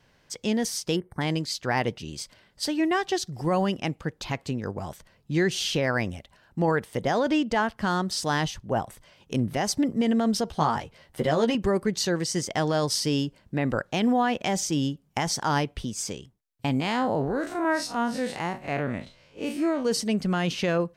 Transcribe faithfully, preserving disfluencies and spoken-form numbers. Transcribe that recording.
in estate planning strategies. So you're not just growing and protecting your wealth, you're sharing it. More at fidelity.com slash wealth. Investment minimums apply. Fidelity Brokerage Services, L L C, member N Y S E, S I P C. And now a word from our sponsors at Betterment. If you're listening to my show,